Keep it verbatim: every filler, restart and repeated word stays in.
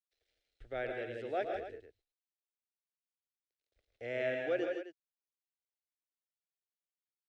provided that he's elected. And what is